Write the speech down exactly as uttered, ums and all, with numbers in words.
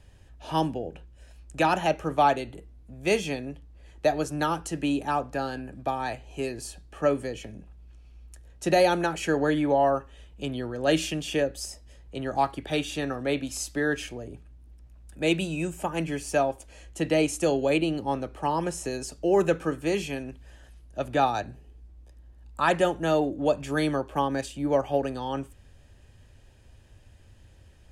humbled. God had provided vision that was not to be outdone by his provision. Today, I'm not sure where you are in your relationships, in your occupation, or maybe spiritually. Maybe you find yourself today still waiting on the promises or the provision of God. I don't know what dream or promise you are holding on